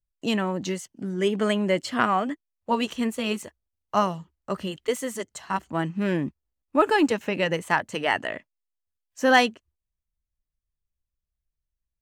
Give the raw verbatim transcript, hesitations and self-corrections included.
you know, just labeling the child, what we can say is, oh, okay, this is a tough one. Hmm. We're going to figure this out together. So like,